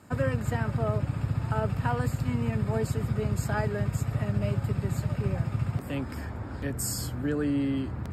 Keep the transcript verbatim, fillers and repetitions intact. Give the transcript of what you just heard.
Another example of Palestinian voices being silenced and made to disappear. I think it's really